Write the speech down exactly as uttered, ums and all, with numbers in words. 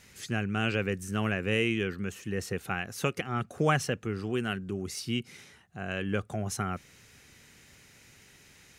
Finalement, j'avais dit non la veille, je me suis laissé faire. Ça, en quoi ça peut jouer dans le dossier, euh, le consentement?